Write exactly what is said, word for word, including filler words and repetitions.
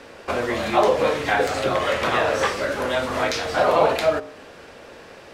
Whenever you cast a spell right now, whenever I cast a spell.